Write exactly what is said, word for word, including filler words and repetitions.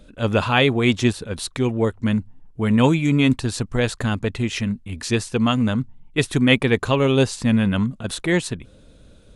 of the high wages of skilled workmen, where no union to suppress competition exists among them, is to make it a colorless synonym of scarcity.